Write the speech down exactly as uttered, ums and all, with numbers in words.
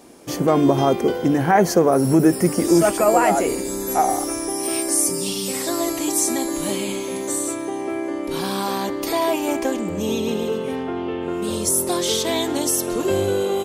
Śpiewam багато і нехай все у вас буде тільки у шоколаді. Сніг летить з небес, падає до дні, місто ще не спить.